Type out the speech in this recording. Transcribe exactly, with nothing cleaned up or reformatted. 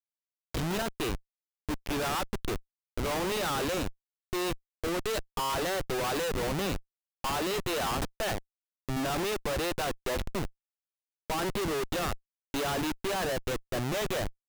दुनिया के किरात के रोने आले ते ओदे आले दुआले रोने आले दे आस्ते नवे बरे दा जश्न पंज रोजा दियाली त्यारे दे कन्ने गै